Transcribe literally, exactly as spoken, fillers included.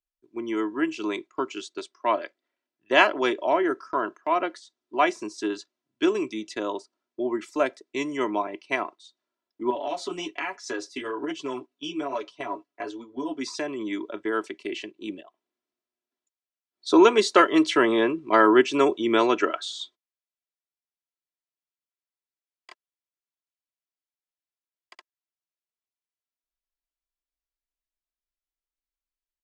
when you originally purchased this product. That way, all your current products, licenses, billing details will reflect in your My Accounts. You will also need access to your original email account, as we will be sending you a verification email. So let me start entering in my original email address.